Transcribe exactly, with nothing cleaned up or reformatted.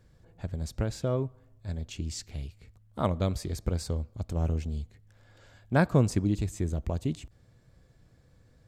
Have an espresso and a cheesecake. Áno, dám si espresso a tvárožník. Na konci budete chcieť zaplatiť.